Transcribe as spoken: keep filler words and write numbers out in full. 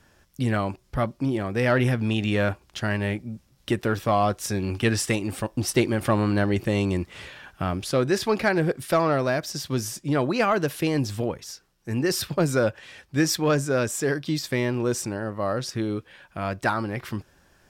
you know, prob- you know, they already have media trying to get their thoughts and get a statement from, statement from them and everything. And um, so this one kind of fell in our laps. This was, you know, we are the fan's voice. And this was a this was a Syracuse fan listener of ours who, uh, Dominic from